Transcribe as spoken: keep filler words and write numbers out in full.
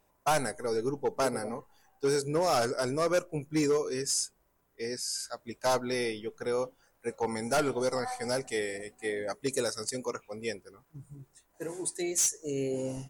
Pana, creo, del grupo Pana, ¿no? Entonces, no, al, al no haber cumplido, es, es aplicable, yo creo, recomendable al gobierno regional que, que aplique la sanción correspondiente, ¿no? Pero ustedes, eh,